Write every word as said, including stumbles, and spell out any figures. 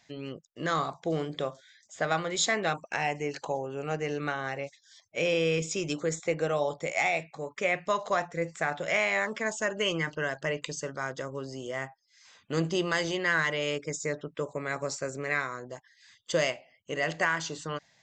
Mm, no, appunto, stavamo dicendo eh, del coso, no? Del mare. E sì, di queste grotte. Ecco, che è poco attrezzato. Eh, anche la Sardegna però è parecchio selvaggia così, eh. Non ti immaginare che sia tutto come la Costa Smeralda. Cioè, in realtà ci sono